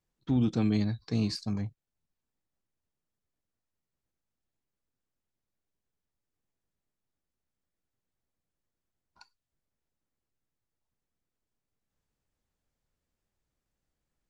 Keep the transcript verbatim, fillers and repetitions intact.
tudo também, né? Tem isso também.